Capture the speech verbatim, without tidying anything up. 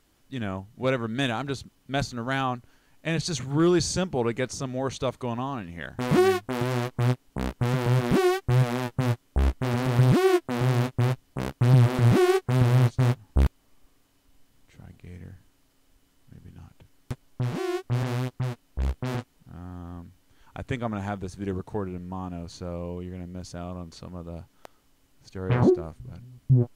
you know, whatever minute. I'm just messing around, and it's just really simple to get some more stuff going on in here. Try Gator. Maybe not. Um, I think I'm going to have this video recorded in mono, so you're going to miss out on some of the stereo stuff. But